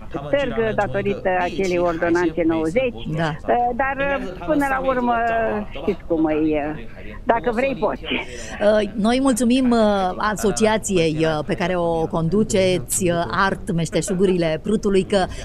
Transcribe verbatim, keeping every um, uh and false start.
ștergă datorită acelei ordonanțe nouăzeci, da. Dar până la urmă știți cum e, dacă vrei poți. Noi mulțumim asociației pe care o conduceți, Art Meșteșugurile Prutului, că